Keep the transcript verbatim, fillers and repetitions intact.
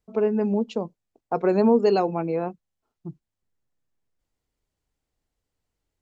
aprende mucho. Aprendemos de la humanidad.